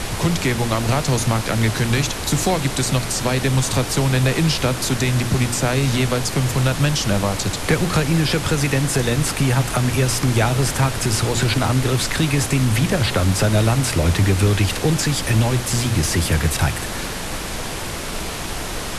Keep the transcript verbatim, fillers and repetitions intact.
Kundgebung am Rathausmarkt angekündigt. Zuvor gibt es noch zwei Demonstrationen in der Innenstadt, zu denen die Polizei jeweils fünfhundert Menschen erwartet. Der ukrainische Präsident Zelensky hat am ersten Jahrestag des russischen Angriffskrieges den Widerstand seiner Landsleute gewürdigt und sich erneut siegessicher gezeigt.